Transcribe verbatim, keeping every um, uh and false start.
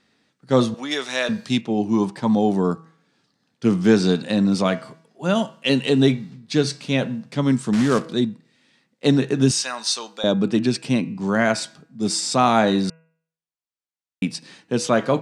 Because we have had people who have come over to visit and is like, well, and, and they just can't, coming from Europe, they, and this sounds so bad, but they just can't grasp the size. It's like, okay,